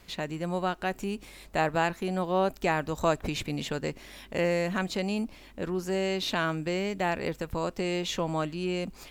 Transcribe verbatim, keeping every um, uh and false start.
شدید موقتی در برخی نقاط گرد و خاک پیش بینی شده. همچنین روز شنبه در ارتفاعات شمالی